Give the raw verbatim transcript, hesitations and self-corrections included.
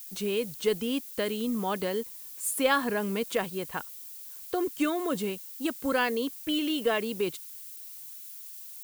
मुझे जदीद तरीन मॉडल स्याह रंग में चाहिए था। तुम क्यों मुझे ये पुरानी पीली गाड़ी बेच